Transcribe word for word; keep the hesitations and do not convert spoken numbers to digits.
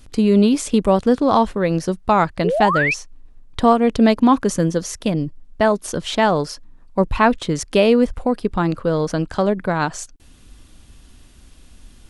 To Eunice he brought little offerings of bark and feathers, taught her to make moccasins of skin, belts of shells, or pouches gay with porcupine quills and coloured grass.